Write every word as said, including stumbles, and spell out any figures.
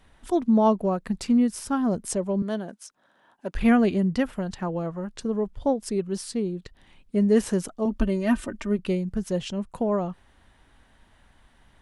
Muffled Magua continued silent several minutes, apparently indifferent, however, to the repulse he had received in this his opening effort to regain possession of Cora.